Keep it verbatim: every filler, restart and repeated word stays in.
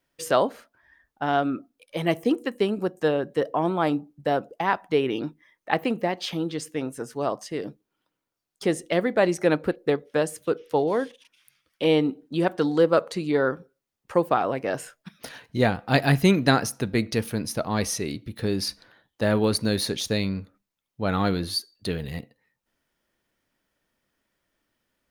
Self. Um, and I think the thing with the the online the app dating, I think that changes things as well too. 'Cause everybody's gonna put their best foot forward, and you have to live up to your profile, I guess. Yeah, I I think that's the big difference that I see because there was no such thing when I was doing it.